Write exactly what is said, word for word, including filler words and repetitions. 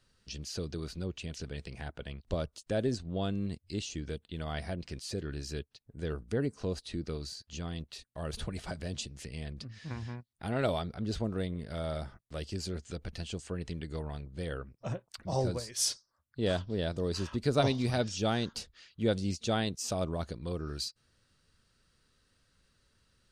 And so there was no chance of anything happening. But that is one issue that, you know, I hadn't considered, is that they're very close to those giant R S twenty-five engines. And mm-hmm. I don't know, I'm I'm just wondering, uh, like, is there the potential for anything to go wrong there? Uh, because, always. Yeah, well, yeah, there always is. Because, I mean, always. you have giant, you have these giant solid rocket motors